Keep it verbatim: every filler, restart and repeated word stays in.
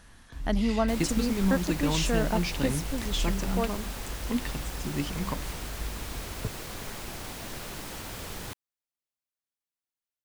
And he wanted Jetzt to müssen be wir mal unsere Gehirnzellen anstrengen, sagte Anton und kratzte sich am Kopf.